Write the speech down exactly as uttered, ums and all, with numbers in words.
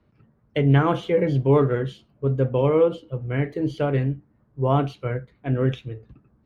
It now shares borders with the boroughs of Merton Sutton, Wadsworth and Richmond.